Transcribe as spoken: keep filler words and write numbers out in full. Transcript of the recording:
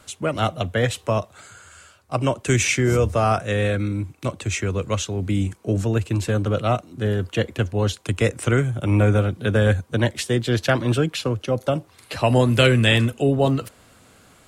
weren't at their best, but I'm not too sure that um, not too sure that Russell will be overly concerned about that. The objective was to get through, and now they're at the, the next stage of the Champions League, so job done. Come on down then. oh one